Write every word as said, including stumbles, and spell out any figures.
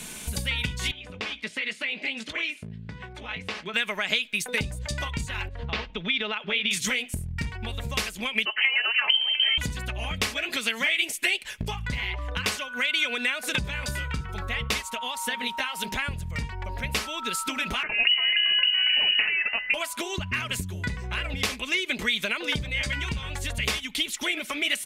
This eighty G's a week to say the same things twice. Twice. Whenever I hate these things, fuck shot. I hope the weed will outweigh these drinks. Motherfuckers want me just to argue with them cause their ratings stink. Fuck that. I joke radio announcer to bouncer. From that bitch to all seventy thousand pounds of her. From principal to the student body. Or school or out of school. I don't even believe in breathing. I'm leaving air in your lungs just to hear you keep screaming for me to